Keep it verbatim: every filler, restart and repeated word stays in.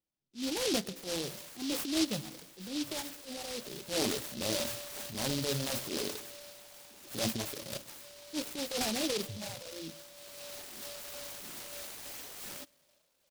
日本だとこうあんましないじゃないですか。勉強してもらうという。そうですね。まんべんなくやってますよね。そうそうそう、ね、